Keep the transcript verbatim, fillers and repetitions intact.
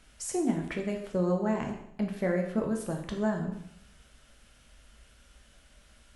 Soon after they flew away, and Fairyfoot was left alone.